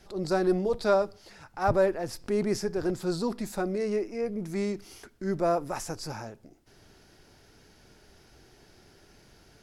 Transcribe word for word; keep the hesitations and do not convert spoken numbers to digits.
Und seine Mutter arbeitet als Babysitterin, versucht die Familie irgendwie über Wasser zu halten.